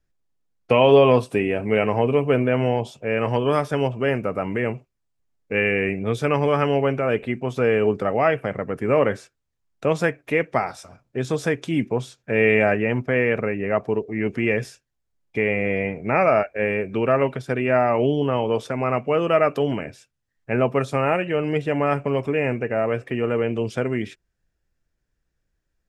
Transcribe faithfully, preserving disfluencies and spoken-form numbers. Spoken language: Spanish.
Todos los días. Mira, nosotros vendemos, eh, nosotros hacemos venta también. Eh, entonces nosotros hacemos venta de equipos de ultra Wi-Fi, repetidores. Entonces, ¿qué pasa? Esos equipos eh, allá en P R llega por U P S, que nada, eh, dura lo que sería una o dos semanas, puede durar hasta un mes. En lo personal, yo en mis llamadas con los clientes, cada vez que yo le vendo un servicio,